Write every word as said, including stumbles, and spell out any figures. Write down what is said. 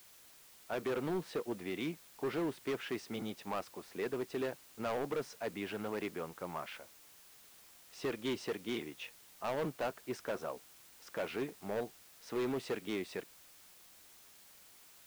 Обернулся у двери к уже успевшей сменить маску следователя на образ обиженного ребенка Маша. «Сергей Сергеевич», а он так и сказал, «скажи, мол, своему Сергею Сергеевичу».